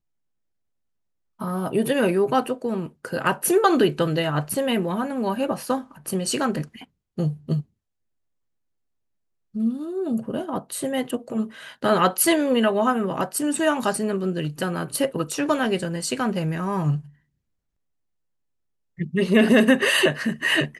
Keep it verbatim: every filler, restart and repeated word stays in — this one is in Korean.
아, 요즘에 요가 조금 그 아침반도 있던데 아침에 뭐 하는 거 해봤어? 아침에 시간 될 때? 응, 응. 음, 그래? 아침에 조금, 난 아침이라고 하면 뭐 아침 수영 가시는 분들 있잖아. 채, 뭐 출근하기 전에 시간 되면.